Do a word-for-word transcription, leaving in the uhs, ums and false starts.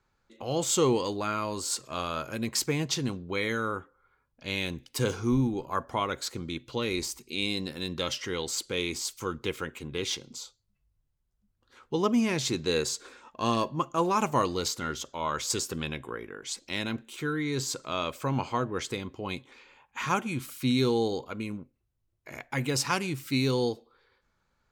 also allows uh, an expansion in where and to who our products can be placed in an industrial space for different conditions. Well, let me ask you this. Uh, a lot of our listeners are system integrators, and I'm curious uh, from a hardware standpoint, how do you feel, I mean, I guess, how do you feel